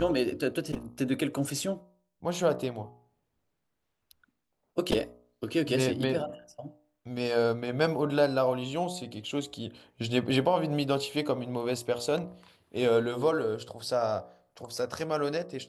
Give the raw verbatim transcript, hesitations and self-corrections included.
Non, mais toi, toi, t'es t'es de quelle confession? Moi, je suis athée, moi. Ok, ok, ok, Mais, c'est hyper mais, intéressant. mais, euh, mais même au-delà de la religion, c'est quelque chose qui... Je n'ai, j'ai pas envie de m'identifier comme une mauvaise personne. Et euh, le vol, euh, je trouve ça, je trouve ça très malhonnête et je